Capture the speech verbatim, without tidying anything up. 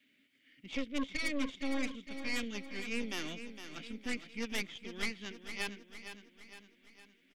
And she's been sharing these stories with the family through email, uh, some Thanksgiving stories, and, and, and